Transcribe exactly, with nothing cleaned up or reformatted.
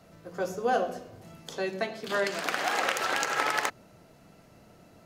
across the world. So thank you very much.